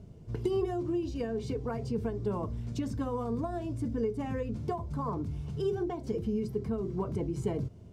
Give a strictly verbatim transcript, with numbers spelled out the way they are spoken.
Pinot Grigio shipped right to your front door. Just go online to Pellettieri dot com. Even better if you use the code What Debbie Said.